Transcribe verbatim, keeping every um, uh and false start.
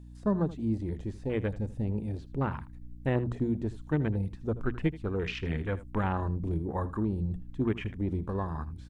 so much easier to say that a thing is black than to discriminate the particular shade of brown, blue, or green to which it really belongs.